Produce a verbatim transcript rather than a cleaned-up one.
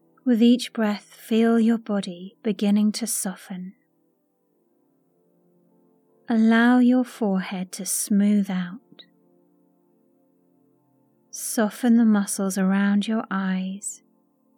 With each breath, feel your body beginning to soften. Allow your forehead to smooth out. Soften the muscles around your eyes